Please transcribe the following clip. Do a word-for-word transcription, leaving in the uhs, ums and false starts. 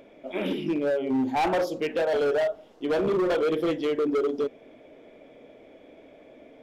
Hammers పెట్టారా లేదా ఇవన్నీ కూడా వెరిఫై చేయడం జరుగుతుంది.